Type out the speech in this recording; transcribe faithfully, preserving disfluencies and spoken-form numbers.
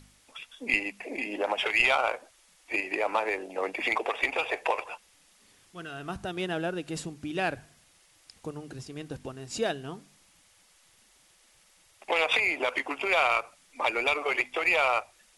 y, y la mayoría, diría más del noventa y cinco por ciento, se exporta. Bueno, además también hablar de que es un pilar con un crecimiento exponencial, ¿no? Bueno, sí, la apicultura a lo largo de la historia